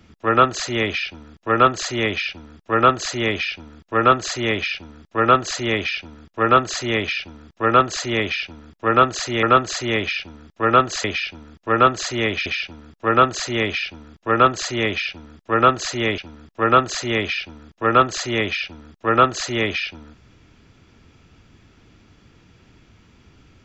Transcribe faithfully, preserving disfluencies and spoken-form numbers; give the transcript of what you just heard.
renunciation, renunciation, renunciation, renunciation, renunciation, renunciation, renunciation, renunciation, renunciation, renunciation, renunciation, renunciation, renunciation, renunciation, renunciation, renunciation.